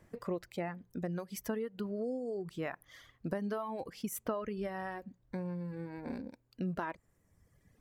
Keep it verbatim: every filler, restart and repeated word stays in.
krótkie, będą historie długie, będą historie mm, bardzo